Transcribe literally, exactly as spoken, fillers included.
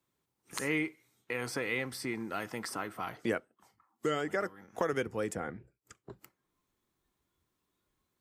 They, I say A M C and I think Sci-Fi. Yep. Well, you got a, quite a bit of playtime.